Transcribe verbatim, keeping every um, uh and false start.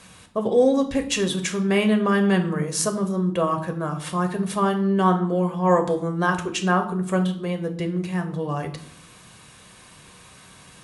Of all the pictures which remain in my memory, some of them dark enough, I can find none more horrible than that which now confronted me in the dim candlelight.